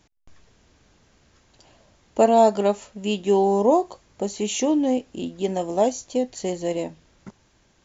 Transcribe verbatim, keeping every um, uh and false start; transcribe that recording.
параграф видеоурок посвященный единовластия цезаря